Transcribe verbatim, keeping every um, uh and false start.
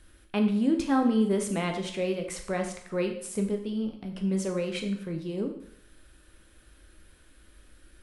And you tell me this magistrate expressed great sympathy and commiseration for you?